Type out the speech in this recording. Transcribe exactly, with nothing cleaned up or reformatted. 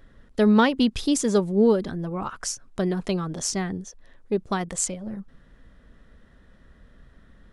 "There might be pieces of wood on the rocks, but nothing on the sands," replied the sailor.